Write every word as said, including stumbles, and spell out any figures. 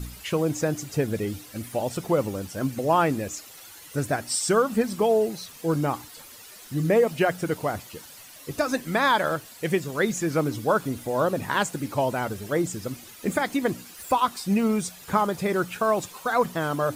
insensitivity and false equivalence and blindness, does that serve his goals or not? You may object to the question. It doesn't matter if his racism is working for him. It has to be called out as racism. In fact, even Fox News commentator Charles Krauthammer